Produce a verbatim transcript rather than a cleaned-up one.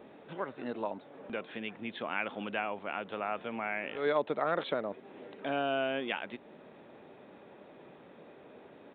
wordt het in het land? Dat vind ik niet zo aardig om me daarover uit te laten, maar... Wil je altijd aardig zijn dan? Uh, ja, dit...